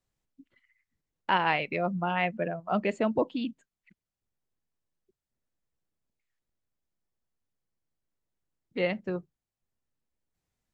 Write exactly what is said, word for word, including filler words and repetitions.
Ay, Dios mío, pero aunque sea un poquito. Vienes tú.